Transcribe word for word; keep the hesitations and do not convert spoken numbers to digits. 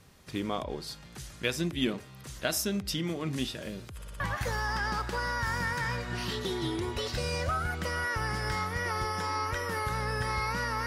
Thema aus. Wer sind wir? Das sind Timo und Michael.